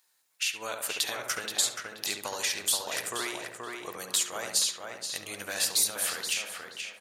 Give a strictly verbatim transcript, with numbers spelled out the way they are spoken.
She worked for temperance, the abolition of slavery, women's rights, and universal suffrage.